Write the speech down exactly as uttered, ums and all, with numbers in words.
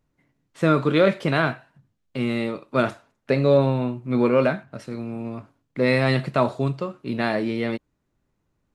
Se me ocurrió es que nada. eh, bueno, tengo mi polola, hace como tres años que estamos juntos y nada, y ella me